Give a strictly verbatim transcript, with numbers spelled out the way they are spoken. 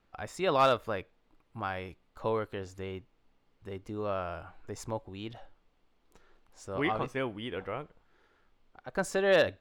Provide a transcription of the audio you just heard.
I see a lot of like my coworkers, they they do uh they smoke weed. So we consider weed a drug? I consider it